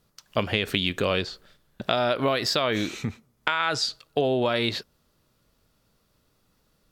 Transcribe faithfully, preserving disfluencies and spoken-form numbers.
I'm here for you guys. Uh, right, so as always,